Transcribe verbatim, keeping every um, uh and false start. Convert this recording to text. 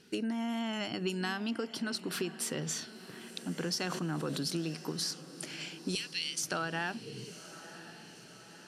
Είναι δυνάμει κοκκινοσκουφίτσες. Να προσέχουν από τους λύκους. Για πες τώρα.